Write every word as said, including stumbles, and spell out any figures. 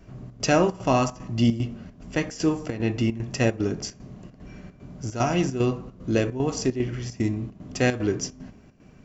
Telfast-D fexofenadine tablets, Xyzal levocetirizine tablets,